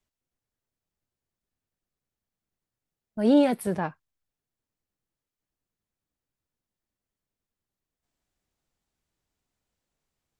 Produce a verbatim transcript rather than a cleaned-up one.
あ、いいやつだ。